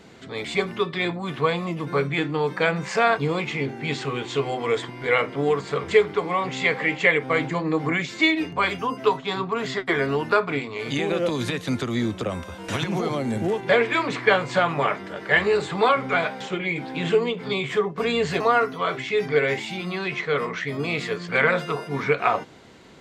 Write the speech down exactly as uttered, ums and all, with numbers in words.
Все, кто требует войны до победного конца, не очень вписываются в образ миротворцев. Те, кто громче всех кричали «пойдем на Брюссель», пойдут только не на Брюссель, а на удобрение. Я ну, готов взять интервью у Трампа в любой вот, момент. Вот. Дождемся конца марта. Конец марта сулит изумительные сюрпризы. Март вообще для России не очень хороший месяц, гораздо хуже августа.